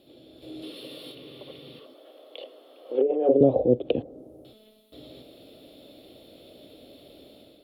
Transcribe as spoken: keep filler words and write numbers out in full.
Время в находке.